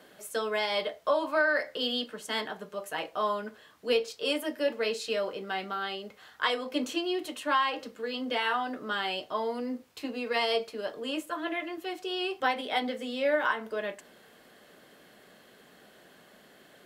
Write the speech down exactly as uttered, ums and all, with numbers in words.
I still read over eighty percent of the books I own, which is a good ratio in my mind. I will continue to try to bring down my own to be read to at least one hundred fifty. By the end of the year, I'm going to